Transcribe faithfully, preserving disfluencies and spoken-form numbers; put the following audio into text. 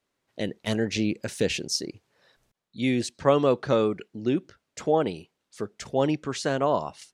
and energy efficiency. Use promo code loop twenty for twenty percent off